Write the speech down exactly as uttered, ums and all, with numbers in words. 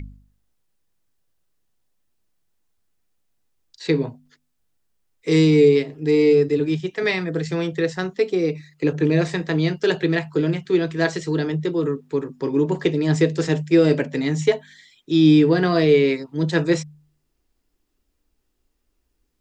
Sí, po. Eh, de, de lo que dijiste me, me pareció muy interesante que, que los primeros asentamientos, las primeras colonias tuvieron que darse seguramente por, por, por grupos que tenían cierto sentido de pertenencia y bueno, eh, muchas veces